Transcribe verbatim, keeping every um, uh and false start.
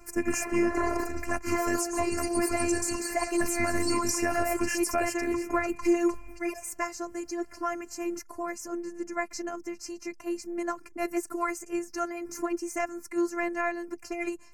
gespielt und auf dem glatten Felsbrocken am Ufer gesessen, als meine Lebensjahre frisch zweistellig waren. Really special, they do a climate change course under the direction of their teacher Kate Minnock. Now this course is done in twenty-seven schools around Ireland, but clearly